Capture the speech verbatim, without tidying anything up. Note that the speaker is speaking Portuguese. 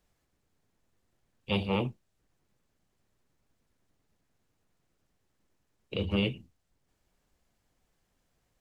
Uhum, uhum.